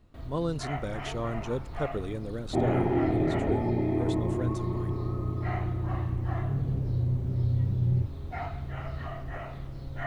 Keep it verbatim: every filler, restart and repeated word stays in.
Mullins and Bagshaw and Judge Pepperly and the rest are, it is true, personal friends of mine.